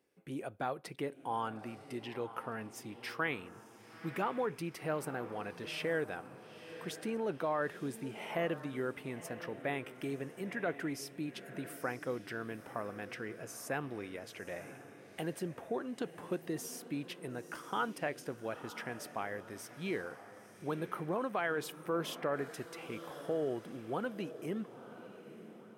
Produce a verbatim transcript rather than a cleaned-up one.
be about to get on the digital currency train. We got more details and I wanted to share them. Christine Lagarde, who is the head of the European Central Bank, gave an introductory speech at the Franco-German Parliamentary Assembly yesterday. And it's important to put this speech in the context of what has transpired this year. When the coronavirus first started to take hold, one of the impacts